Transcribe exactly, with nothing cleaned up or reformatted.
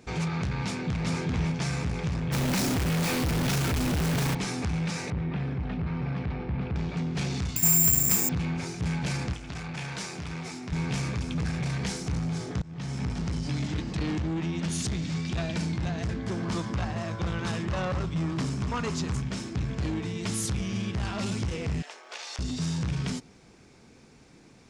Monitors, dirty and sweet, oh yeah.